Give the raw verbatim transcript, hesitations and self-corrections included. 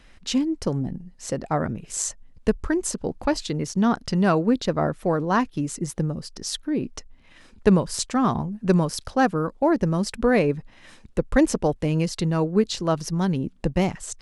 "Gentlemen," said Aramis, "the principal question is not to know which of our four lackeys is the most discreet, the most strong, the most clever, or the most brave. The principal thing is to know which loves money the best."